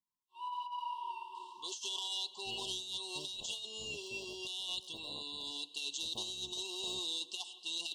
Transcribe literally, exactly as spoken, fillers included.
بشراكم اليوم جنات تجري من تحتها